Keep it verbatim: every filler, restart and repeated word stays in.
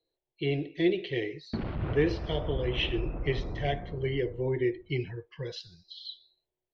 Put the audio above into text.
In any case, this appellation is tactfully avoided in her presence.